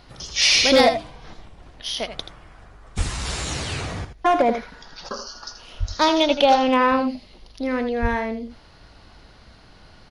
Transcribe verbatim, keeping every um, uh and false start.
Shit. Wait, shit. Oh, good. I'm gonna go now. You're on your own.